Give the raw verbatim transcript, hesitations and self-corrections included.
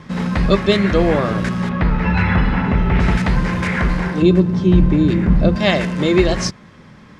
Open door. Labeled key B. Okay, maybe that's